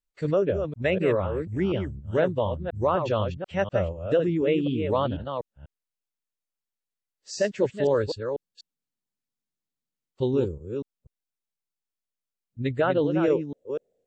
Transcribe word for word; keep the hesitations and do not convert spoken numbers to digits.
Komodo, Manggarai, Riau, Rembang, Rajang, Kepo, Wae Rana. Central Flores, Palu, Nagadaleo,